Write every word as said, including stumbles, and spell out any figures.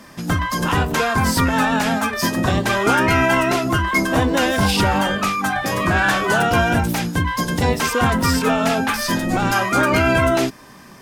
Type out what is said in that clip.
I've got smiles and a laugh and a shout. My love tastes like slugs. My world